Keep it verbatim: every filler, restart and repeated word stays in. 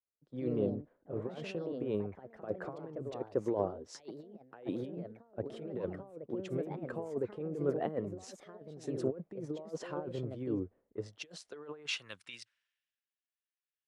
union, a rational being by common objective laws, that is, a kingdom which may be called a kingdom of ends, since what these laws have in view is just the relation of these